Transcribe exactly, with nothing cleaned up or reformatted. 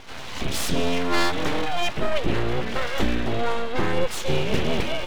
希望我不要把我忘记。